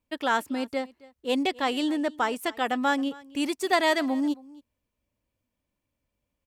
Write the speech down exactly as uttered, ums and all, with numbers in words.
ഒരു ക്ലാസ്മേറ്റ് എൻറെ കയ്യിൽ നിന്ന് പൈസ കടം വാങ്ങി തിരിച്ചു തരാതെ മുങ്ങി.